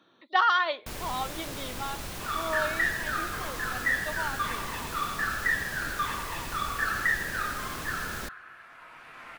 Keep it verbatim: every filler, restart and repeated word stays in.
ได้พร้อมยินดีมากเฮ้ยในที่สุดวันนี้ก็มาถึง